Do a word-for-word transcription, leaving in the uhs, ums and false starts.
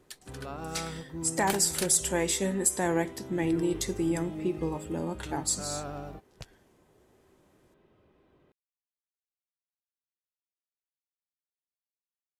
Status frustration is directed mainly to the young people of lower classes.